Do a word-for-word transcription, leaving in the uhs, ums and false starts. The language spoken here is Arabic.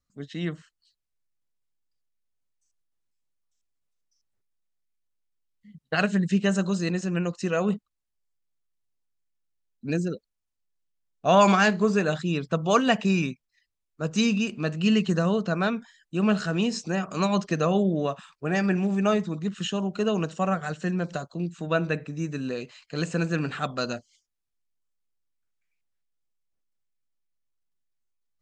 وشيف. انت عارف ان في كذا جزء نزل منه كتير قوي. نزل. اه، معايا الجزء الاخير. طب بقول لك ايه، ما تيجي ما تجيلي كده اهو، تمام؟ يوم الخميس نع- نقعد كده اهو ونعمل موفي نايت ونجيب فشار وكده ونتفرج على الفيلم بتاع كونغ فو باندا الجديد اللي كان لسه نازل من حبة ده.